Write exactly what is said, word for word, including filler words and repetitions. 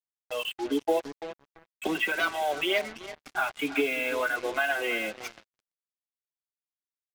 los grupos funcionamos bien, así que bueno, con ganas de